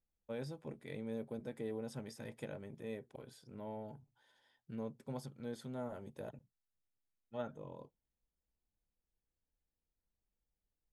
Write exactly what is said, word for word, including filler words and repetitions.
Por eso, porque ahí me doy cuenta que hay buenas amistades que realmente, pues, no, no, como se- no es una amistad. No, todo.